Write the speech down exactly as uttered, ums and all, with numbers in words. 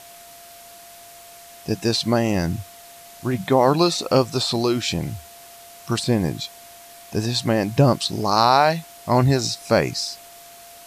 that this man, regardless of the solution percentage, that this man dumps lie on his face